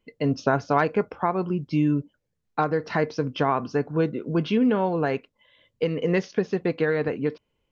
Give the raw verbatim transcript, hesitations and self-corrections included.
and stuff. So I could probably do other types of jobs. Like would would you know like in in this specific area that you're